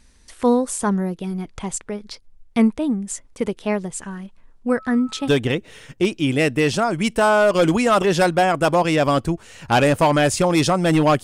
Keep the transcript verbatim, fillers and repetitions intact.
Full summer again at Testbridge, and things, to the careless eye, were unchanged. Degrés. Et il est déjà huit heures. Louis-André Jalbert, d'abord et avant tout, à l'information, les gens de Maniwaki